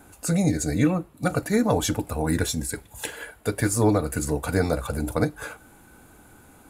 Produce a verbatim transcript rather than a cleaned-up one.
次にですね、いろんな、なんかテーマを絞った方がいいらしいんですよ。鉄道なら鉄道、家電なら家電とかね。